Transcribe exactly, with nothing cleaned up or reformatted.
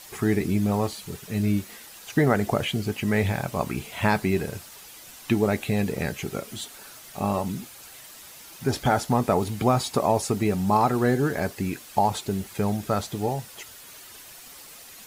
free to email us with any screenwriting questions that you may have. I'll be happy to do what I can to answer those. Um, this past month, I was blessed to also be a moderator at the Austin Film Festival.